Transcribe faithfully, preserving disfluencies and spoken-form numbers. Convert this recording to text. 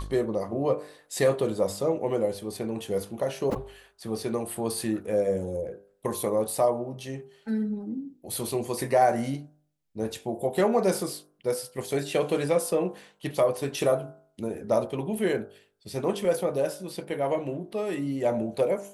pego na rua sem autorização, ou melhor, se você não tivesse com cachorro, se você não fosse é, profissional de saúde, Uhum. ou se você não fosse gari, né? Tipo, qualquer uma dessas, dessas profissões tinha autorização que precisava ser tirado, né, dado pelo governo. Se você não tivesse uma dessas, você pegava a multa e a multa era